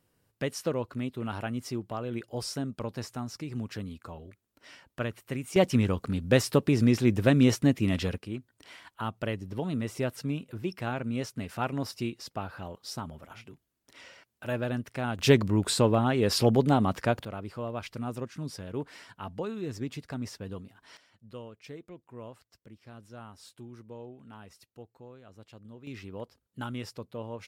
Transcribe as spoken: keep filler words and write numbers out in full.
päťsto rokmi tu na hranici upálili osem protestantských mučeníkov. Pred tridsiatimi rokmi bez stopy zmizli dve miestne tínedžerky a pred dvomi mesiacmi vikár miestnej farnosti spáchal samovraždu. Reverendka Jack Brooksová je slobodná matka, ktorá vychováva štrnásťročnú dcéru a bojuje s výčitkami svedomia. Do Chapel Croft prichádza s túžbou nájsť pokoj a začať nový život. Namiesto toho